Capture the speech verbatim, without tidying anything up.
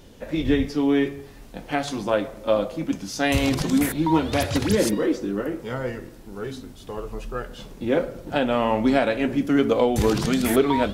P J to it, and Pastor was like, uh, keep it the same. So we, he went back, because we had erased it, right? Yeah, I erased it, started from scratch. Yep, and um, we had an M P three of the old version, so he just literally had